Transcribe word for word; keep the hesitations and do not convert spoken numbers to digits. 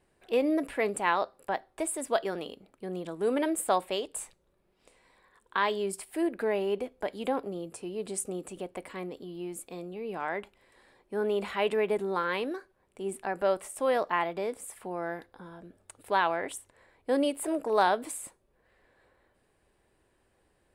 in the printout, but this is what you'll need. You'll need aluminum sulfate. I used food grade, but you don't need to. You just need to get the kind that you use in your yard. You'll need hydrated lime. These are both soil additives for um, flowers. You'll need some gloves.